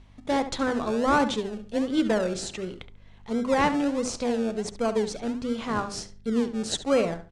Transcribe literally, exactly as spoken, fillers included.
that time a lodging in Ebury Street, and Grabner was staying at his brother's empty house in Eaton Square,